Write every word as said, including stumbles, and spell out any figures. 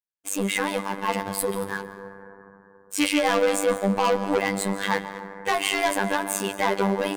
性商业化发展的速度呢？其实呀，微信红包固然凶悍，但是要想当起带动微